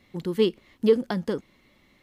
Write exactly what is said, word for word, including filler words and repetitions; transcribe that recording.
thú vị, những ấn tượng